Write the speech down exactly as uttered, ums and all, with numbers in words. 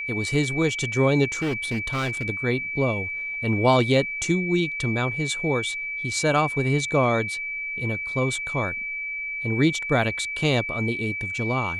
It was his wish to join the troops in time for the great blow, and while yet too weak to mount his horse, he set off with his guards in a close cart, and reached Braddock's camp on the eighth of July.